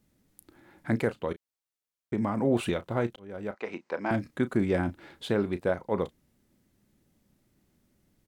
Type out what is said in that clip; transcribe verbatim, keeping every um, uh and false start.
Hän kertoi oppimaan uusia taitoja ja kehittämään kykyjään selvitä odottamista